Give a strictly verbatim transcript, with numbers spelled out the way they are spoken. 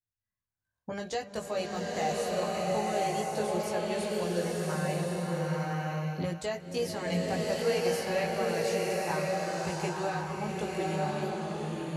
Un oggetto fuori contesto è come un relitto sul sabbioso fondo del mare. Gli oggetti sono le impalcature che sorreggono la civiltà, perché durano molto più di noi.